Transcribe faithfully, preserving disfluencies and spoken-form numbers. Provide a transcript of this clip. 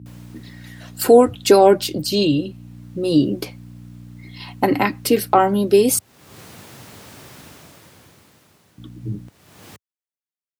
Fort George G. Meade, an active Army base.